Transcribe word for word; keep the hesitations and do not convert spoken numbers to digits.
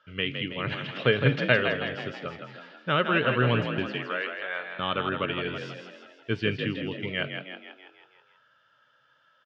make you learn how to play an entire learning system. Now, every everyone's busy, right? And not everybody is is into looking at